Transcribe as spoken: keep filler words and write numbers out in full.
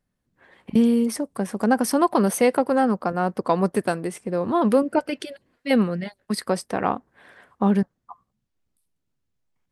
えー、そっかそっか。なんかその子の性格なのかなとか思ってたんですけど、まあ文化的な面もね、もしかしたらある。